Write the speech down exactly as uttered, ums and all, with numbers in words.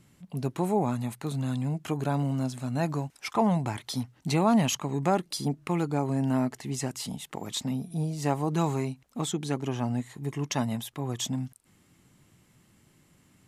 do powołania w Poznaniu programu nazwanego Szkołą Barki. Działania Szkoły Barki polegały na aktywizacji społecznej i zawodowej osób zagrożonych wykluczeniem społecznym.